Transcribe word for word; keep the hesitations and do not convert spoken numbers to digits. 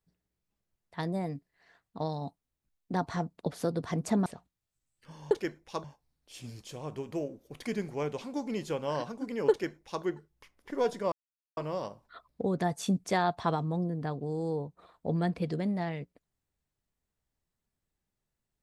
나는 어 나 밥 없어도 반찬만 써. 어떻게 밥 진짜 너 너 어떻게 된 거야? 너 한국인이잖아. 한국인이 어떻게 밥을 필요하지가 않아? 어, 나 진짜 밥 안 먹는다고 엄마한테도 맨날